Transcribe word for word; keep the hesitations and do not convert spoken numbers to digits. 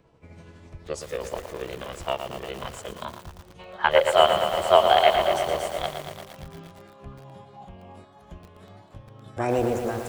Just feels like a really nice hug and a really nice cinema. And it's on, it's on there, it's listening. My name is Matt.